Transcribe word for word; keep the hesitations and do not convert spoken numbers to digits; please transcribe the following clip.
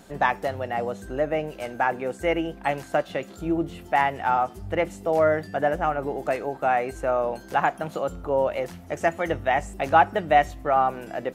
Back then when I was living in Baguio City, I'm such a huge fan of thrift stores. Madalas ako nag-uukay-ukay, so lahat ng suot ko is, except for the vest. I got the vest from a